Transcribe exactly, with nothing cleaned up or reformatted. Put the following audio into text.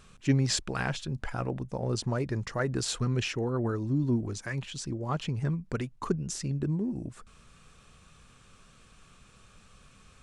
Jimmy splashed and paddled with all his might and tried to swim ashore where Lulu was anxiously watching him, but he couldn't seem to move.